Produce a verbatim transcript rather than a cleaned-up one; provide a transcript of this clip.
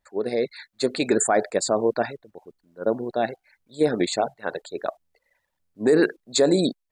कठोर है, जबकि ग्रेफाइट कैसा होता है तो बहुत नरम होता है। ये हमेशा ध्यान रखिएगा। निर्जलीय